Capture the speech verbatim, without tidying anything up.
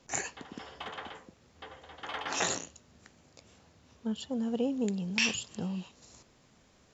машина времени наш дом.